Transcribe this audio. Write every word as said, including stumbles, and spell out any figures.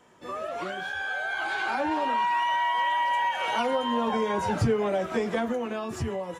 Yes. I want to I want to know the answer to what I think everyone else here wants.